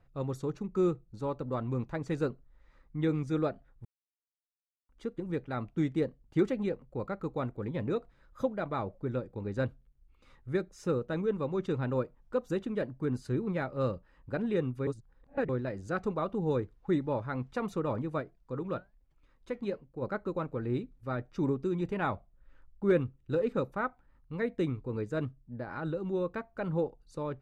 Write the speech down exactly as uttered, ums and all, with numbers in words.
ở một số chung cư do tập đoàn Mường Thanh xây dựng. Nhưng dư luận trước những việc làm tùy tiện, thiếu trách nhiệm của các cơ quan quản lý nhà nước, không đảm bảo quyền lợi của người dân. Việc Sở Tài nguyên và Môi trường Hà Nội cấp giấy chứng nhận quyền sở hữu nhà ở gắn liền với rồi lại ra thông báo thu hồi, hủy bỏ hàng trăm sổ đỏ như vậy có đúng luật? Trách nhiệm của các cơ quan quản lý và chủ đầu tư như thế nào? Quyền, lợi ích hợp pháp, ngay tình của người dân đã lỡ mua các căn hộ do